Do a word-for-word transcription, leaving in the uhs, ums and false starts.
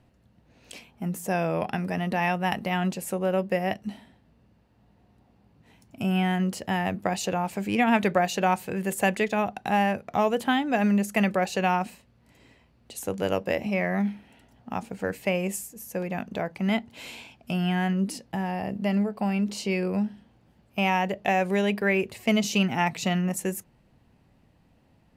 And so I'm going to dial that down just a little bit and uh, brush it off. Of, you don't have to brush it off of the subject all, uh, all the time, but I'm just going to brush it off just a little bit here off of her face so we don't darken it. And uh, then we're going to add a really great finishing action. This is